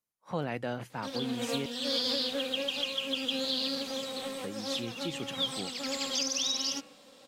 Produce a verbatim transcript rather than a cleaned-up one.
后来的法国一些的一些技术成果。